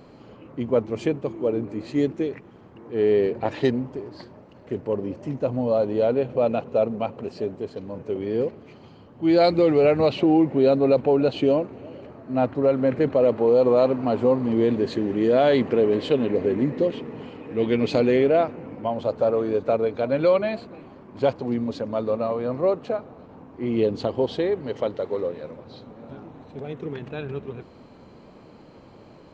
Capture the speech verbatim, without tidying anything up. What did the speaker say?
y cuatrocientos cuarenta y siete eh, agentes que por distintas modalidades van a estar más presentes en Montevideo, cuidando el verano azul, cuidando la población, naturalmente para poder dar mayor nivel de seguridad y prevención en los delitos. Lo que nos alegra, vamos a estar hoy de tarde en Canelones, ya estuvimos en Maldonado y en Rocha, y en San José me falta Colonia nomás. ¿Se va a instrumentar en otros departamentos?